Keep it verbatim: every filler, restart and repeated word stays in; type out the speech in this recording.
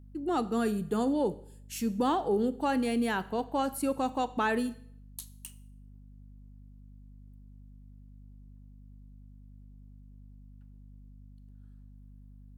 gbọ̀ngàn ìdánwò ṣùgbọ́n òun kọ́ ni ẹni àkọ́kọ́ tí ó kọ́kọ́ parí.